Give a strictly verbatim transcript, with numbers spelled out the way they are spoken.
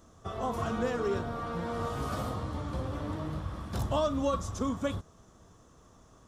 Of Almeria. Onwards to victory.